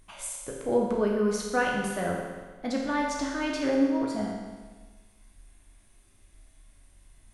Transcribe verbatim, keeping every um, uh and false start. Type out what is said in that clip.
Yes, the poor boy who was frightened so, and obliged to hide here in the water.